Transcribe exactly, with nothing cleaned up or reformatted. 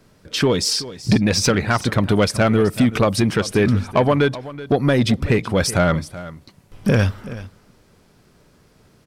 choice. Didn't necessarily have to come to West Ham. There were a few clubs interested. Mm. I wondered what made you pick West Ham. Yeah, yeah.